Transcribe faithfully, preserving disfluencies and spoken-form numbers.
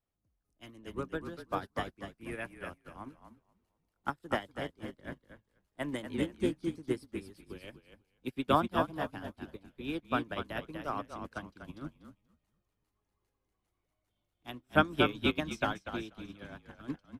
and in the web address bar type in P O F dot com. After that, hit enter, and then it will take you to this page where, if you don't have an account, you can create one by tapping the option continue. And from here, you can start creating your account.